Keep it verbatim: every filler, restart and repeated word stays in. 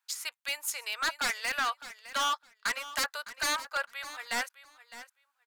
सिप्पीन cinema काडलेलो तो आनी तातूंत काम करपी म्हणल्यार